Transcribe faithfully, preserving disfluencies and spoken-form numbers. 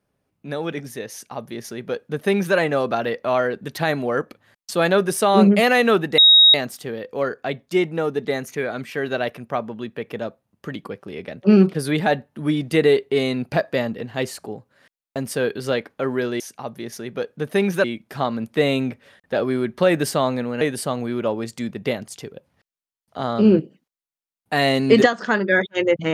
No, it exists, obviously, but the things that I know about it are the time warp. So I know the song Mhm. and I know the dance to it, or I did know the dance to it. I'm sure that I can probably pick it up pretty quickly again Mm. 'cause we had we did it in pep band in high school. And so it was like a really obviously, but the things that common thing that we would play the song and when I play the song, we would always do the dance to it. Um, Mm. It and does kinda go hand in hand.